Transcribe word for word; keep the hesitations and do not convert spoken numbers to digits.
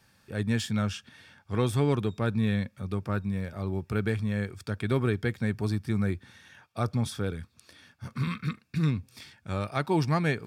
aj dnešný náš rozhovor dopadne, dopadne alebo prebehne v takej dobrej, peknej, pozitívnej atmosfére. Ako už máme